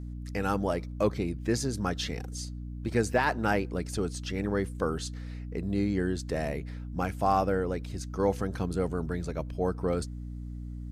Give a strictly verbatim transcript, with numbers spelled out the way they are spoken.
And I'm like, okay, this is my chance. Because that night, like, so it's January first and New Year's Day. My father, like, his girlfriend comes over and brings like a pork roast.